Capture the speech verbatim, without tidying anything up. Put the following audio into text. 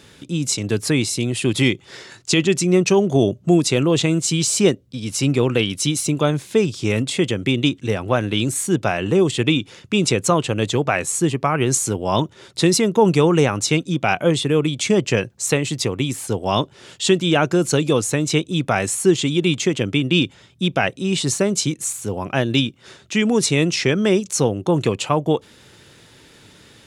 疫情的最新数据。截至今天中午，目前洛杉矶县已经有累积新冠肺炎确诊病例两万零四百六十例，并且造成了九百四十八人死亡。全县共有两千一百二十六例确诊，三十九例死亡。圣地牙哥则有三千一百四十一例确诊病例，一百一十三起死亡案例。据目前全美总共有超过